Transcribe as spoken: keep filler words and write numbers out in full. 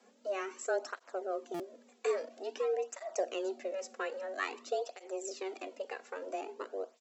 Yeah, so thought-provoking. Um, you can return to any previous point in your life, change a decision, and pick up from there. What would